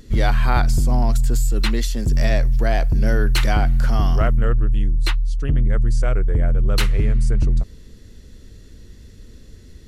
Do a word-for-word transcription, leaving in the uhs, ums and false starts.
Your hot songs to submissions at rap nerd dot com. Rap Nerd Reviews, streaming every Saturday at eleven a.m. Central Time.